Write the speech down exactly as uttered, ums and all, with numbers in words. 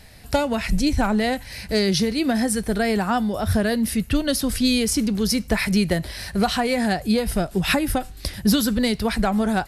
وحديث على جريمة هزت الرأي العام مؤخرا في تونس وفي سيدي بوزيد تحديدا. ضحاياها يافا وحيفا، زوز بنات، واحدة عمرها